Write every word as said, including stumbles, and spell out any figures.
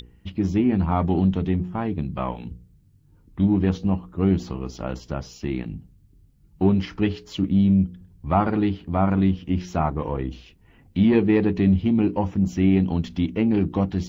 ich gesehen habe unter dem Feigenbaum. Du wirst noch Größeres als das sehen. Und spricht zu ihm, wahrlich, wahrlich, ich sage euch, ihr werdet den Himmel offen sehen und die Engel Gottes